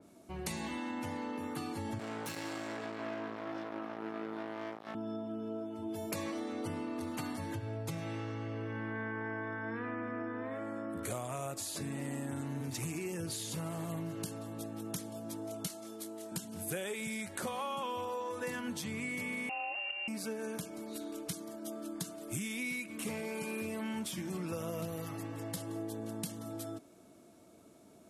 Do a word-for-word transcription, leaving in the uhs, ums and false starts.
God sent his son, they called him Jesus. He came to love